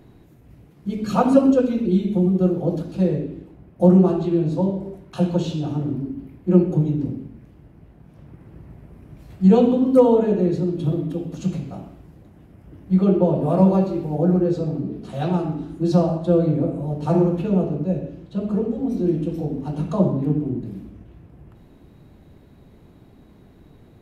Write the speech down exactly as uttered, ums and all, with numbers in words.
이 감성적인 이 부분들을 어떻게 어루만지면서 갈 것이냐 하는 이런 고민도, 이런 부분들에 대해서는 저는 좀 부족했다. 이걸 뭐 여러 가지 뭐 언론에서는 다양한 의사 저기 어, 단어로 표현하던데 전 그런 부분들이 조금 안타까운 이런 부분들.